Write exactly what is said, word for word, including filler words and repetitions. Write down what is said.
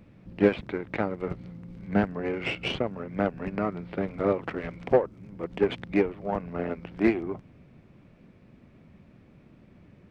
just a kind of a memory, a summary memory, not anything ultra important, but just gives one man's view.